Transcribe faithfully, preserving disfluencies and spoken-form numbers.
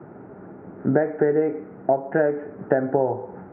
Backpedal, Optrex, Tempo.